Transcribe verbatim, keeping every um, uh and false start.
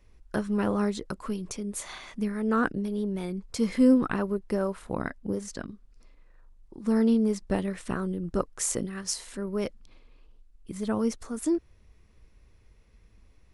Of my large acquaintance, there are not many men to whom I would go for wisdom. Learning is better found in books, and as for wit, is it always pleasant?